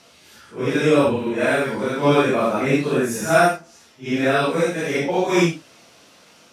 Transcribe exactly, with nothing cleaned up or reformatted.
Hoy he tenido la oportunidad de recorrer todo el departamento del Cesar y me he dado cuenta que hay poco